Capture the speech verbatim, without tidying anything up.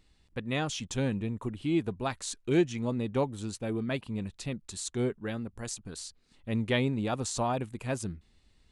But now she turned and could hear the blacks urging on their dogs as they were making an attempt to skirt round the precipice and gain the other side of the chasm.